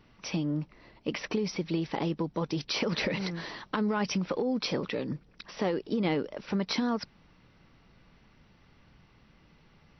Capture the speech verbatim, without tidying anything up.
writing exclusively for able-bodied children. Mm. I'm writing for all children. So, you know, from a child's